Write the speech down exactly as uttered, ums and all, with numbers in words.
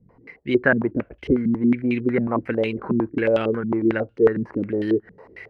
vi är ett arbetaparti, vi vill, vill gärna ha förlängd sjuklön och vi vill att det ska bli